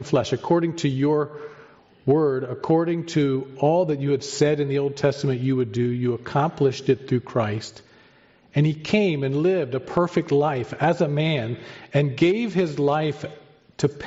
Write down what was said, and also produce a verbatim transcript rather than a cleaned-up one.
flesh, according to your word, according to all that you had said in the Old Testament you would do, you accomplished it through Christ. And He came and lived a perfect life as a man and gave His life to